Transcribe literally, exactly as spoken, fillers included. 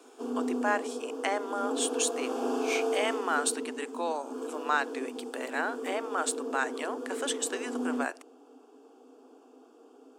ότι υπάρχει αίμα στους τοίχους, αίμα στο κεντρικό δωμάτιο εκεί πέρα, αίμα στο μπάνιο, καθώς και στο ίδιο το κρεβάτι.